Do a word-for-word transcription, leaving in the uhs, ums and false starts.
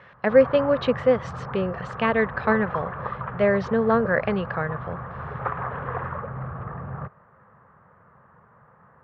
Everything which exists being a scattered carnival, there is no longer any carnival.